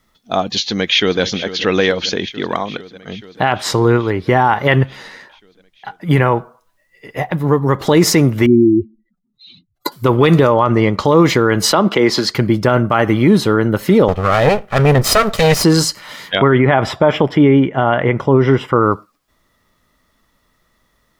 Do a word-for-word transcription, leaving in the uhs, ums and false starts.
uh, just to make sure there's an extra layer of safety around it. Right? Absolutely, yeah, and you know, re- replacing the the window on the enclosure in some cases can be done by the user in the field, right? I mean, in some cases yeah. where you have specialty uh, enclosures for